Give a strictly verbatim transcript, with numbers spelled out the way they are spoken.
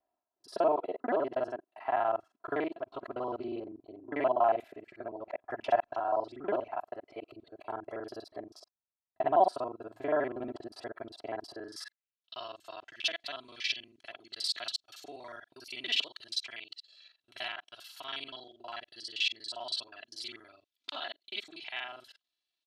So it really doesn't have great applicability in, in real life. If you're going to look at projectiles, you really have to take into account their resistance, and also the very limited circumstances of uh, projectile motion that we discussed before, with the initial constraint that the final y position is also at zero. But if we have